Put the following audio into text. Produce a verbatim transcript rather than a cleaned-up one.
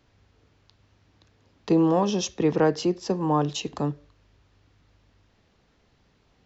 ты можешь превратиться в мальчика